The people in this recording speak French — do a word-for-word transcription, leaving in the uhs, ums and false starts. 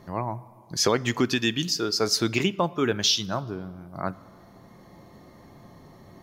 Et voilà. C'est vrai que du côté des Bills, ça se grippe un peu la machine. Hein, de...